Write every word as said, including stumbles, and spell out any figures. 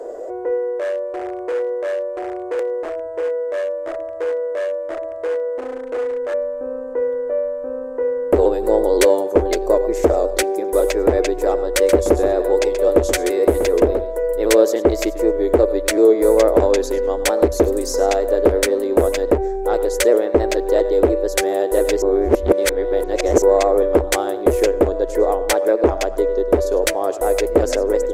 Going home alone from the coffee shop, thinking about your every time I take a step, walking down the street in the rain. It wasn't easy to break up with you, you were always in my mind like suicide that I really wanted. I can still remember that day we was mad, every word needing revenge against war in my mind. You should know that you are my drug, I'm addicted to so much, I could just arrest you.